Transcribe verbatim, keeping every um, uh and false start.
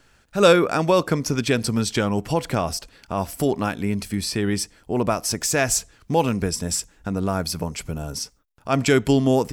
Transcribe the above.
Hello and welcome to the Gentleman's Journal podcast, our fortnightly interview series all about success, modern business and the lives of entrepreneurs. I'm Joe Bullmore,